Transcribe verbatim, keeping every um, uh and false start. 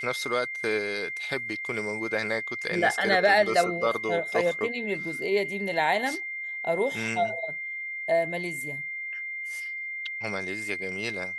في نفس الوقت آه، تحبي تكوني موجودة هناك وتلاقي لا، الناس كده انا بقى بتتبسط لو برضه اختار- وبتخرج. خيرتني من الجزئيه دي من العالم، اروح امم. آه، ماليزيا. وماليزيا جميلة.